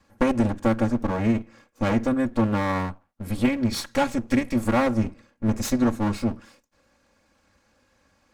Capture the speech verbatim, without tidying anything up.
πέντε λεπτά κάθε πρωί θα ήταν το να βγαίνεις κάθε τρίτη βράδυ με τη σύντροφό σου